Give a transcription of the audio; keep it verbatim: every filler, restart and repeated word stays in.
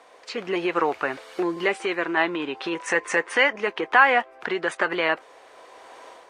Ч для Европы, У для Северной Америки и ЦЦЦ для Китая, предоставляя